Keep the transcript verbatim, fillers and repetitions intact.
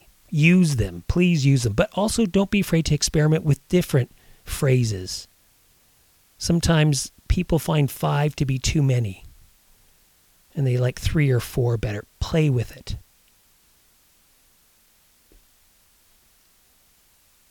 use them. Please use them. But also don't be afraid to experiment with different phrases. Sometimes people find five to be too many, and they like three or four better. Play with it.